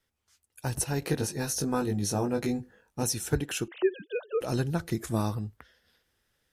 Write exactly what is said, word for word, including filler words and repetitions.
Als Heike das erste Mal in die Sauna ging, war sie völlig schockiert, dass dort alle nackig waren.